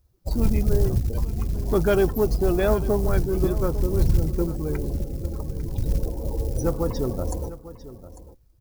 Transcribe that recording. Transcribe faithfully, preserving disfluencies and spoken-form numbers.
Surile pe care pot să le iau tocmai pentru ca să nu se întâmple zăpăcel de asta.